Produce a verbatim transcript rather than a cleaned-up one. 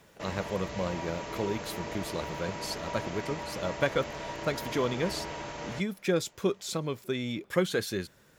I have one of my uh, colleagues from Goose Life Events, uh, Becca Whitlands. Uh, Becca, thanks for joining us. You've just put some of the processes